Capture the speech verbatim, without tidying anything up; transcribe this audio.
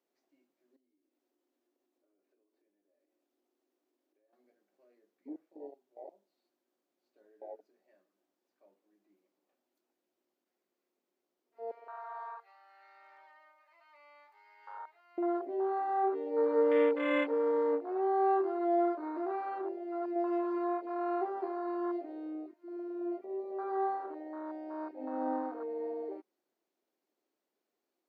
sixty-three of a fiddle tune a day. Today I'm going to play a beautiful waltz, started as a hymn. It's called Redeemed.